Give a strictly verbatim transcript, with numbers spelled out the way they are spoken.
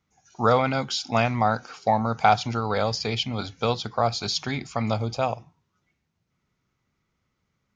Roanoke's landmark former passenger rail station was built across the street from the hotel.